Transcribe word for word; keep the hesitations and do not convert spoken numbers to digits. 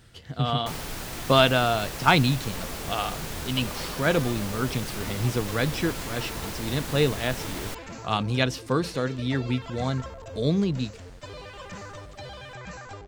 Uh, but uh, Ty Niekamp, uh, an incredible emergence for him. He's a redshirt freshman, so he didn't play last year. Um, he got his first start of the year, week one, only because